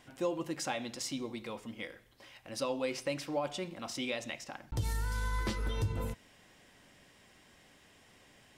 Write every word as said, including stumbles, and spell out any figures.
I'm filled with excitement to see where we go from here. And as always, thanks for watching, and I'll see you guys next time.